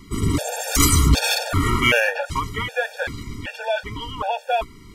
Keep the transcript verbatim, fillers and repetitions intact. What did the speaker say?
Neutralizing all hostile.